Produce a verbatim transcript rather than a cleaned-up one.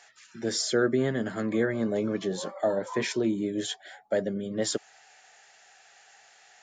The Serbian and Hungarian languages are officially used by the municipality.